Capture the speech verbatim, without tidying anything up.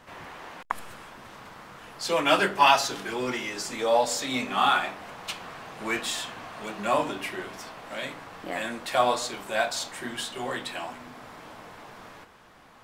So another possibility is the all-seeing eye, which would know the truth, right? Yeah. And tell us if that's true storytelling.